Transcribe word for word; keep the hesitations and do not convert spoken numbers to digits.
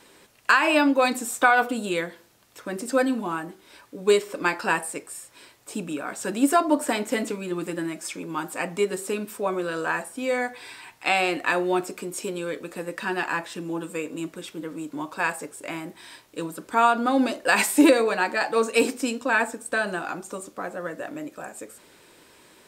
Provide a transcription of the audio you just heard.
I am going to start off the year twenty twenty-one with my classics T B R. So these are books I intend to read within the next three months. I did the same formula last year and I want to continue it because it kind of actually motivated me and pushed me to read more classics. And it was a proud moment last year when I got those eighteen classics done. Now, I'm still surprised I read that many classics.